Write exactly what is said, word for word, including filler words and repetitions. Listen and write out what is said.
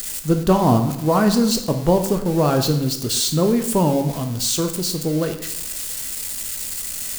The dawn rises above the horizon as the snowy foam on the surface of the lake.